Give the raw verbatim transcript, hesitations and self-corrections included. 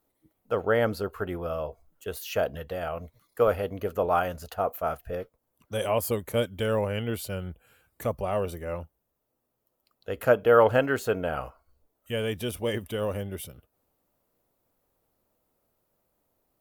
the Rams are pretty well just shutting it down. Go ahead and give the Lions a top five pick. They also cut Darrell Henderson a couple hours ago. They cut Darrell Henderson now. Yeah, they just waived Darrell Henderson.